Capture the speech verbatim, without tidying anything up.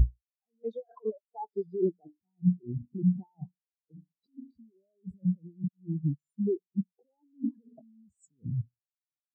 Eu já começar pedindo para Cátia explicar o que é exatamente uma A V C e como reconhecer.